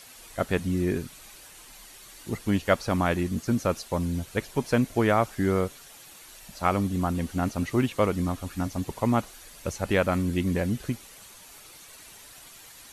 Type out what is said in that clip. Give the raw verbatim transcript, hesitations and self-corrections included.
gab ja die, ursprünglich gab es ja mal den Zinssatz von sechs Prozent pro Jahr für Zahlungen, die man dem Finanzamt schuldig war oder die man vom Finanzamt bekommen hat. Das hat ja dann wegen der Niedrig